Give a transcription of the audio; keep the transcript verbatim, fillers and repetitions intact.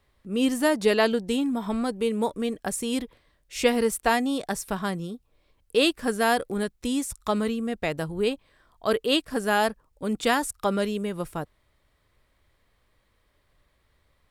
میرزا جلال الدین محمد بن مؤمن اسیر شہرستانی اصفہانی ایک ہزار انتیس قمری میں پیدا ہوئے اور ایک ہزار انچاس قمری میں وفات